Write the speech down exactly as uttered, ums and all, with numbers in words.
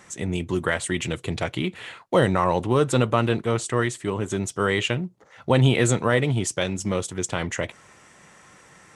in the bluegrass region of Kentucky, where gnarled woods and abundant ghost stories fuel his inspiration. When he isn't writing, he spends most of his time trekking